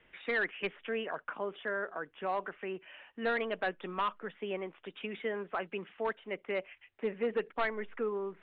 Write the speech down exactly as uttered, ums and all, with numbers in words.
shared history, our culture, our geography, learning about democracy and institutions. I've been fortunate to, to visit primary schools